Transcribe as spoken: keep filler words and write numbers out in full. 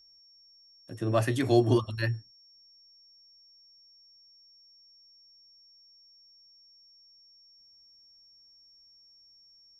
Tá tendo bastante roubo lá, né?